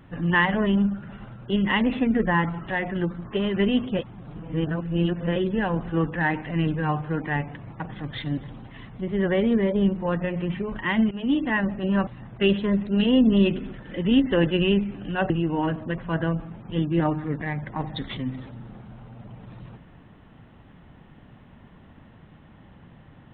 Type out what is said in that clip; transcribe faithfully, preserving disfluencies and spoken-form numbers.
narrowing. In addition to that, try to look very carefully. We look at L V outflow tract and L V outflow tract obstructions. This is a very very important issue, and many times many of patients may need re-surgeries, not the walls, but for the L V outflow tract obstructions.